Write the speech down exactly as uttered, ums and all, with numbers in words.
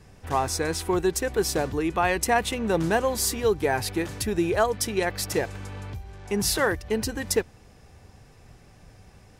Process for the tip assembly by attaching the metal seal gasket to the L T X tip. Insert into the tip.